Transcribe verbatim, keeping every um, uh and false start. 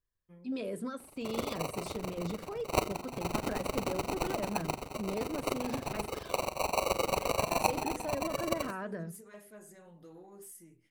E mesmo assim, a System foi pouco tempo atrás que deu problema. Mesmo assim, a gente faz sempre que sai alguma coisa Mas quando errada. você vai fazer um doce.